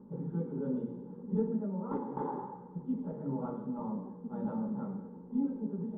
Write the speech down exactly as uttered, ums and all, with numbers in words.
betrifft oder nicht. Wie das mit der Moral ist, es gibt ja keine moralischen Normen, meine Damen und Herren. Sie müssen für sich